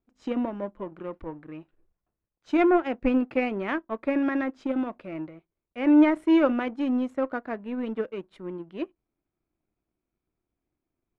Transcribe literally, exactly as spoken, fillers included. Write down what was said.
chiemo mopogore opogore. Chiemo e piny Kenya ok en mana chiemo kende. En nyasi yo ma ji nyiso kaka giwinjo e chunygi,